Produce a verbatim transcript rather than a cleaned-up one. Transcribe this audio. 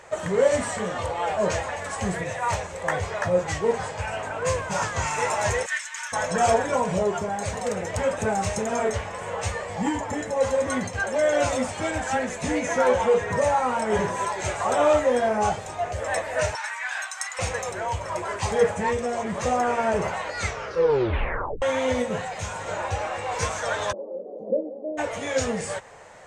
Creation. Oh, excuse me. Oh, whoops. No, we don't hold back. We're having a good time tonight. You people are going to be wearing these finishers t-shirts with pride. Oh, yeah. fifteen ninety-five. Oh. Matthews.